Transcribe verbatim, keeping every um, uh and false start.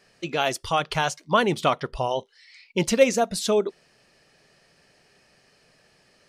Hey guys podcast. My name's Doctor Paul. In today's episode,